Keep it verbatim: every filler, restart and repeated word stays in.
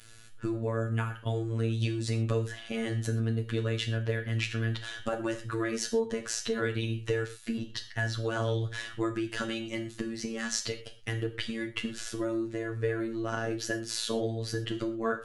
who were not only using both hands in the manipulation of their instrument, but with graceful dexterity, their feet as well were becoming enthusiastic and appeared to throw their very lives and souls into the work